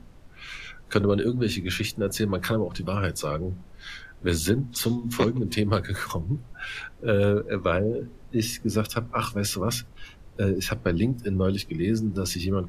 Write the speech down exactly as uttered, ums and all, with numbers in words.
könnte man irgendwelche Geschichten erzählen, man kann aber auch die Wahrheit sagen. Wir sind zum folgenden Thema gekommen, äh, weil ich gesagt habe, ach, weißt du was, äh, ich habe bei LinkedIn neulich gelesen, dass sich jemand